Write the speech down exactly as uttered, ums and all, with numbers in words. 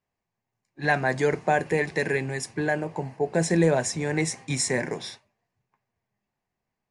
La mayor parte del terreno es plano con pocas elevaciones y cerros.